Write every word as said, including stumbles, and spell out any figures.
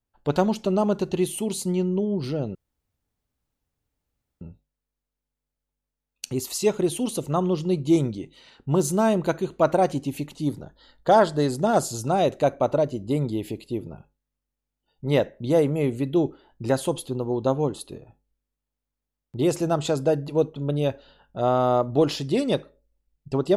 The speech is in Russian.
Потому что нам этот ресурс не нужен. Из всех ресурсов нам нужны деньги. Мы знаем, как их потратить эффективно. Каждый из нас знает, как потратить деньги эффективно. Нет, я имею в виду для собственного удовольствия. Если нам сейчас дать вот мне э, больше денег, то вот я